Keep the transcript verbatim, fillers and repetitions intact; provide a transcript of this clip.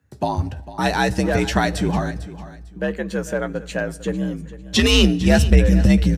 bombed. I, I think yeah. they tried too hard. Bacon just said on the chest, Janine. Janine, yes, Bacon, thank you.